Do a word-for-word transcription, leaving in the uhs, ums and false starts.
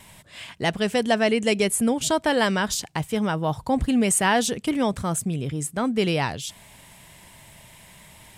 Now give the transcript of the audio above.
La préfète de la vallée de la Gatineau, Chantal Lamarche, affirme avoir compris le message que lui ont transmis les résidents de Déléage.